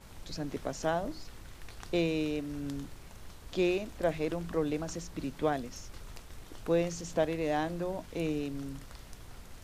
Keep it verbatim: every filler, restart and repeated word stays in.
tus antepasados, eh, que trajeron problemas espirituales. Puedes estar heredando eh,